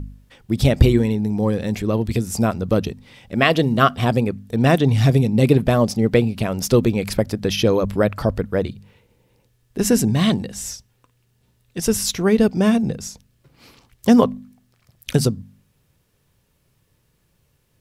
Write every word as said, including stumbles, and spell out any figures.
We can't pay you anything more than entry level because it's not in the budget. Imagine not having a, imagine having a negative balance in your bank account and still being expected to show up red carpet ready. This is madness. It's a straight up madness. And look, there's a